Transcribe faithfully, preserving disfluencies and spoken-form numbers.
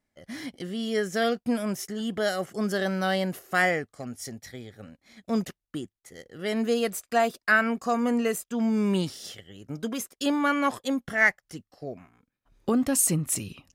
Wir sollten uns lieber auf unseren neuen Fall konzentrieren. Und bitte, wenn wir jetzt gleich ankommen, lässt du mich reden. Du bist immer noch im Praktikum. Und das sind sie,